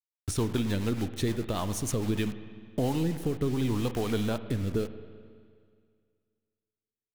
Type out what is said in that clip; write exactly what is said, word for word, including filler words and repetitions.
റിസോർട്ടിൽ ഞങ്ങൾ ബുക്ക് ചെയ്ത താമസ സൗകര്യം ഓൺലൈൻ ഫോട്ടോകളിൽ ഉള്ള പോലല്ല എന്നത്